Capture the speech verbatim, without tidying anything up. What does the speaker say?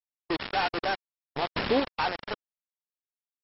الشعب ده مبسوط على